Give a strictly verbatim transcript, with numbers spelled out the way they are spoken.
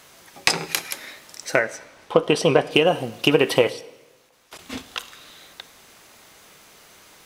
So let's put this thing back together and give it a test.